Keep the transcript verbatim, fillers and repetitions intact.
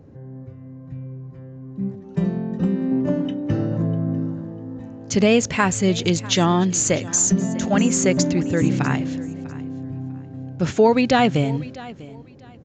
Today's passage is John six, twenty-six through thirty-five. Before we dive in,